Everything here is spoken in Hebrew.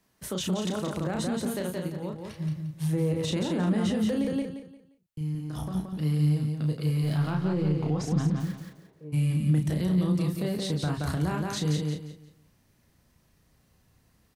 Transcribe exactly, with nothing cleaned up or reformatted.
עשר שמות שכבר פגשנו את עשרת הדיברות, ושאלה, למה יש הבדלים? נכון, הרב גרוסמן מתאר מאוד יפה שבהתחלה, כש...